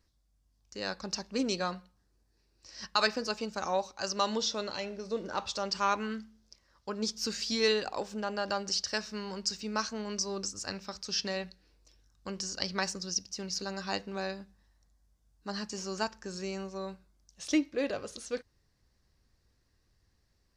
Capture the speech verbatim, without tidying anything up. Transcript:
der Kontakt weniger. Aber ich finde es auf jeden Fall auch, also man muss schon einen gesunden Abstand haben und nicht zu viel aufeinander dann sich treffen und zu viel machen und so. Das ist einfach zu schnell. Und das ist eigentlich meistens so, dass die Beziehungen nicht so lange halten, weil man hat sie so satt gesehen. So. Es klingt blöd, aber es ist wirklich...